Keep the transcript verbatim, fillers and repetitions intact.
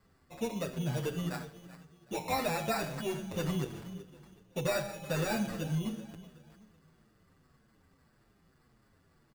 قربت انها بديعة، وقالها بعد موت كبير وبعد بيان سنين